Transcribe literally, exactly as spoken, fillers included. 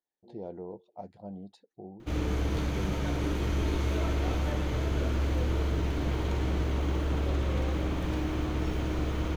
Montée alors à granit au